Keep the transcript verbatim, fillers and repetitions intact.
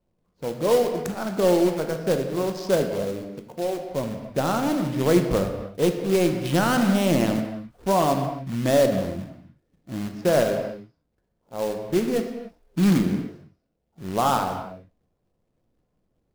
So go, it kind of goes, like I said, it's a little segue. It's a quote from Don Draper, a k a. John Hamm from Mad Men. And it says, our biggest fears lie